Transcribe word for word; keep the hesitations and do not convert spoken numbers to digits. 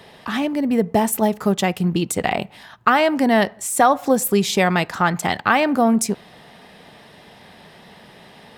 I am going to be the best life coach I can be today. I am going to selflessly share my content. I am going to